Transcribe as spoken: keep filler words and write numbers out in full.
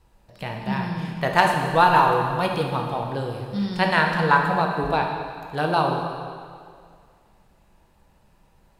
จัดการได้แต่ถ้าสมมติว่าเราไม่เตรียมความพร้อมเลยถ้าน้ำทะลักเข้ามาปุ๊บอะแล้วเรา